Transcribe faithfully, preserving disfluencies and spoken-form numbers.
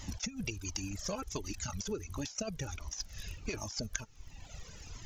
two D V D thoughtfully comes with English subtitles. It also comes